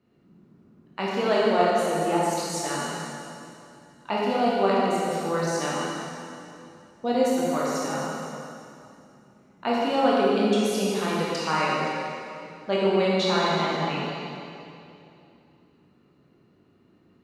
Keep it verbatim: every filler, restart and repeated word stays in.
I feel like what says yes to snow. I feel like what is before snow. What is before snow? I feel like an interesting kind of tired, like a wind chime at night.